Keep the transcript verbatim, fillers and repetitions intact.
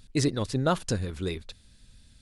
Is it not enough to have lived?